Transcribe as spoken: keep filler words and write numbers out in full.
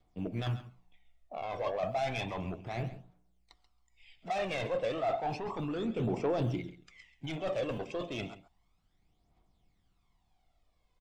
một năm, à, hoặc là ba nghìn đồng một tháng. Ba nghìn có thể là con số không lớn cho một số anh chị, nhưng có thể là một số tiền